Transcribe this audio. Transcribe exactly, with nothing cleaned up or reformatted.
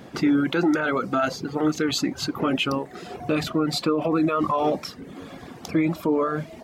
to, it doesn't matter what bus, as long as they're sequential. Next one, still holding down Alt, three and four.